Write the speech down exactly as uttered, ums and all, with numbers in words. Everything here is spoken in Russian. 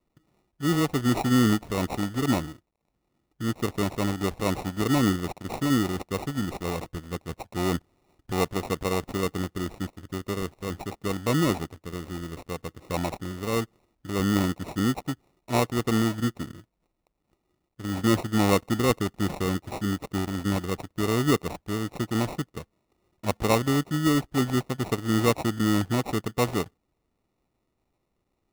выход населения Франции и Германии. Министерство иностранных дел Франции и Германии запрещенные рассказывали словацкой докладчик ООН по вопросу операции террористических секретаря Франческо Альбанезе, который заявил, что атака Хамас на Израиль была не антисемитской, а ответом на угнетение. Резня седьмого октября, предписывая антисемитскую резню двадцать первого века, спорит с этим ошибка. Оправдывает ее, используя статус Организации Объединенных Наций, это позор.